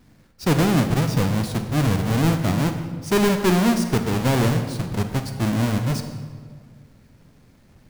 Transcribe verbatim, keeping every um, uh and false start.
Se dă impresia unei suprimări momentane să le întâlnească pe egal sub pretextul unui disc.